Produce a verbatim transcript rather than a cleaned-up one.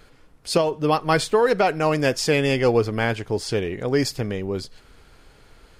So the, my story about knowing that San Diego was a magical city, at least to me, was